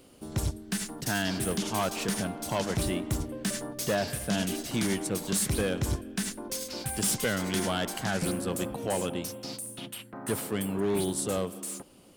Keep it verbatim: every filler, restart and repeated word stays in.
times of hardship and poverty, death and periods of despair, despairingly wide chasms of equality, differing rules of